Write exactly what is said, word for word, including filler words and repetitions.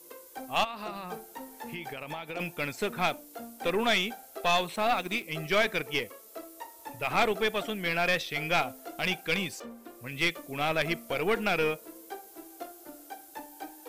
आहा, ही गरमागरम कणसं खात तरुणाई पावसाळा अगदी एन्जॉय करतेय. दहा रुपये पासून मिळणाऱ्या शेंगा आणि कणीस म्हणजे कुणालाही परवडणार